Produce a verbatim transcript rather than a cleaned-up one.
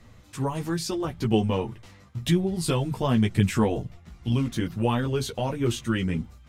Driver selectable mode, dual zone climate control, Bluetooth wireless audio streaming,